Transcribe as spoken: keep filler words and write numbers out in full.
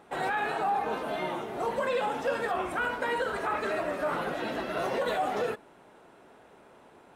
残りよんじゅうびょう、さんたいずつで勝ってると思った。残りよんじゅうびょう。